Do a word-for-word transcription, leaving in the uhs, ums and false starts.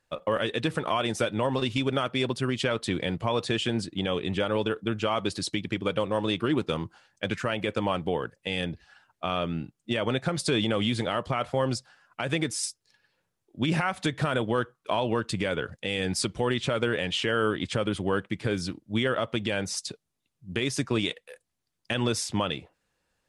or a, a different audience that normally he would not be able to reach out to. And politicians, you know, in general, their their job is to speak to people that don't normally agree with them and to try and get them on board. And um, yeah, when it comes to, you know, using our platforms, I think it's, we have to kind of work, all work together and support each other and share each other's work, because we are up against basically endless money.